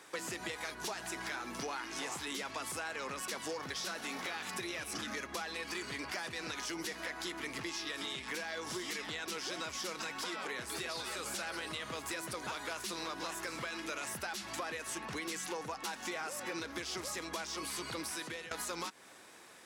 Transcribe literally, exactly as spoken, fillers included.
По себе как Ватикан-два. Если я базарю, разговор лишь о деньгах. Трецкий вербальный дриблинг, каменных джунглях как Киплинг. Бич, я не играю в игры, мне нужен офшор на Кипре. Сделал все сам, я не был детством богатством. Обласкан Бендера, Стаб, творец судьбы, ни слова о фиаско. Напишу всем вашим сукам, соберется ма...